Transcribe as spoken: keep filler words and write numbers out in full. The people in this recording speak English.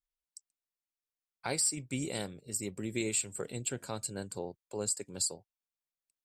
I C B M is the abbreviation for Intercontinental Ballistic Missile.